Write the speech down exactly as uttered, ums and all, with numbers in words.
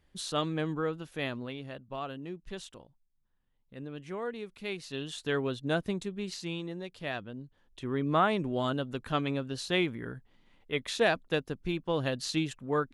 Some member of the family had bought a new pistol. In the majority of cases, there was nothing to be seen in the cabin to remind one of the coming of the Savior, except that the people had ceased work